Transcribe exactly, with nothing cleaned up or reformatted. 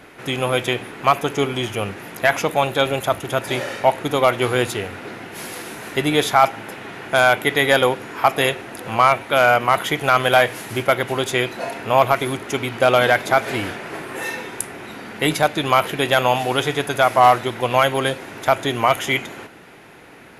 উত্তীর্ণ হয়েছে মাত্র চল্লিশ জন, একশো পঞ্চাশ জন ছাত্রছাত্রী অকৃতকার্য হয়েছে। এদিকে সাত কেটে গেল হাতে মার্ক মার্কশিট না মেলায় বিপাকে পড়েছে নলহাটি উচ্চ বিদ্যালয়ের এক ছাত্রী। এই ছাত্রীর মার্কশিটে যা নম্বর এসেছে তা পাওয়ার যোগ্য নয় বলে ছাত্রীর মার্কশিট